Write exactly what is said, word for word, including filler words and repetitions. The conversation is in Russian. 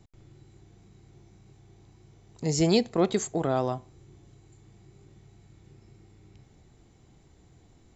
зенит против урала